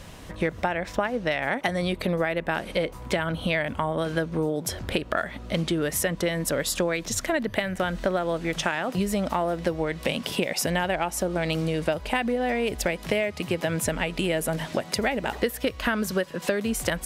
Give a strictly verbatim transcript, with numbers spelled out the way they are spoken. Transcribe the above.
your butterfly there, and then you can write about it down here in all of the ruled paper and do a sentence or a story. Just kind of depends on the level of your child, using all of the word bank here. So now they're also learning new vocabulary. It's right there to give them some ideas on what to write about. This kit comes with thirty stencils